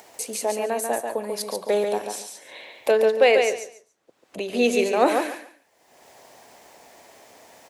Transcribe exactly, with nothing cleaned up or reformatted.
y salían hasta con escopetas. Entonces, pues, difícil, ¿no?